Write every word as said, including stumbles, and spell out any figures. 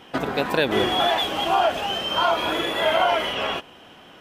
Perché trebuie.